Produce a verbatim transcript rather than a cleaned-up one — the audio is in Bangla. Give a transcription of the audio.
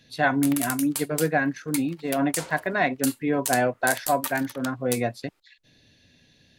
আচ্ছা, আমি আমি যেভাবে গান শুনি যে অনেকের থাকে না একজন প্রিয় গায়ক তার সব গান শোনা হয়ে গেছে।